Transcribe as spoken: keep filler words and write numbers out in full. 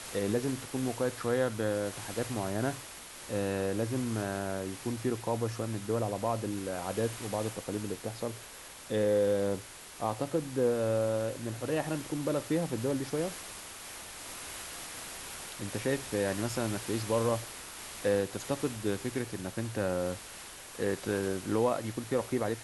آه، لازم تكون مقيد شوية ب- في حاجات معينة. آه، لازم آه، يكون في رقابة شوية من الدول على بعض العادات وبعض التقاليد اللي بتحصل. آه، أعتقد آه، إن الحرية أحيانا بتكون مبالغ فيها في الدول دي شوية. أنت شايف يعني مثلا إنك تعيش بره، آه، تفتقد فكرة إنك أنت آه، ت- اللي هو يكون في رقيب عليك